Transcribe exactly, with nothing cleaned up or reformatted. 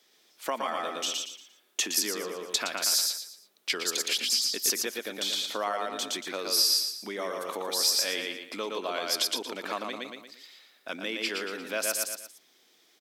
from Ireland to zero tax jurisdictions. It's significant for Ireland because we are, of course, a globalised open economy, a major investment